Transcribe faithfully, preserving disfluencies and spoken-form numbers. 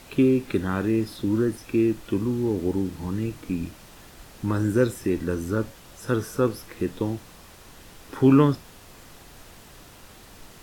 کے کنارے سورج کے طلوع و غروب ہونے کی منظر سے لذت، سرسبز کھیتوں، پھولوں